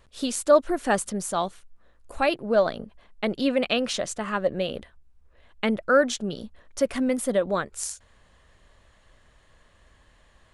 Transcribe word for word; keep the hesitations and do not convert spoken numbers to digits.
He still professed himself quite willing and even anxious to have it made, and urged me to commence it at once.